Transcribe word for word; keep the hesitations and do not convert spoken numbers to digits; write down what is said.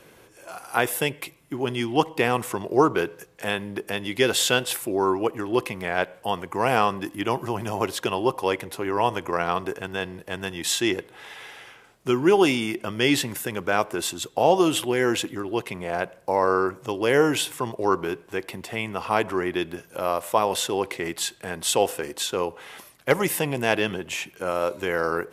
I think when you look down from orbit and, and you get a sense for what you're looking at on the ground, you don't really know what it's going to look like until you're on the ground and then, and then you see it. The really amazing thing about this is all those layers that you're looking at are the layers from orbit that contain the hydrated uh, phyllosilicates and sulfates. So everything in that image uh, there